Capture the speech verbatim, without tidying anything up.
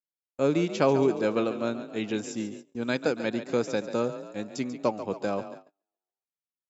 Early Childhood Development Agency, United Medical Centre, and Jin Dong Hotel.